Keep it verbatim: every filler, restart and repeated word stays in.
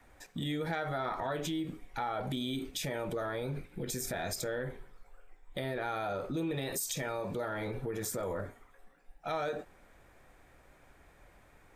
You have uh, R G B channel blurring, which is faster, and uh, luminance channel blurring, which is slower. Uh,